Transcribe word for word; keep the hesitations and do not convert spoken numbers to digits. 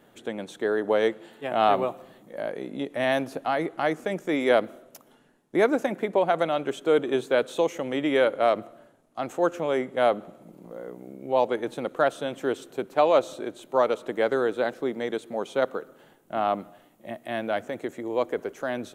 interesting and scary way. Yeah, um, they will. Uh, and I, I think the, uh, the other thing people haven't understood is that social media, um, unfortunately, uh, while the, it's in the press interest to tell us it's brought us together, has actually made us more separate. Um, and I think if you look at the trends